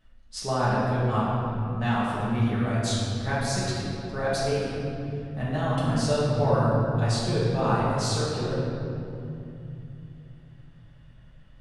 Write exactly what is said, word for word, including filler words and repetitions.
Slide a good knot. Now for the meteorites, perhaps sixty, perhaps eighty. And now, to my sudden horror, I stood by a circular